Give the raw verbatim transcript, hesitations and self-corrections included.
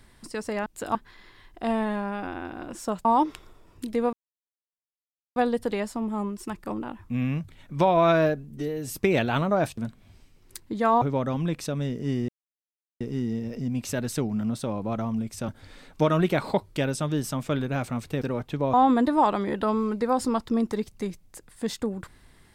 måste jag säga. Att, ja. eh, så ja, det var väl lite det som han snackade om där. Mm. Vad eh, spelarna då efter? Ja. Hur var de liksom i, i, i, i mixade zonen och så? Var de, liksom, var de lika chockade som vi som följde det här framför T V då? Hur var... Ja, men det var de ju. De, det var som att de inte riktigt förstod